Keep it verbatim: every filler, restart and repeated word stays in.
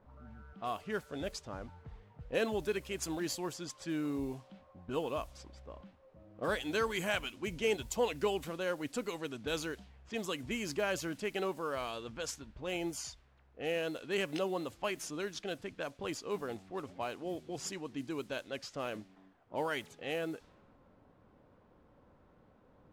uh, here for next time. And we'll dedicate some resources to build up some stuff. Alright, and there we have it. We gained a ton of gold from there. We took over the desert. Seems like these guys are taking over uh, the Vested Plains. And they have no one to fight, so they're just going to take that place over and fortify it. We'll, we'll see what they do with that next time. Alright, and